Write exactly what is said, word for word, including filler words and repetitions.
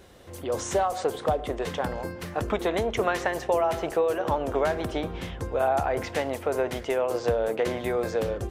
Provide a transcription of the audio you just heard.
yourself subscribe to this channel. I've put a link to my Science four article on gravity where I explain in further details uh, Galileo's uh,